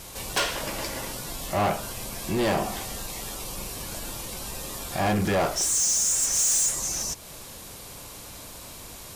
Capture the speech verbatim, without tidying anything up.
Alright, now, and about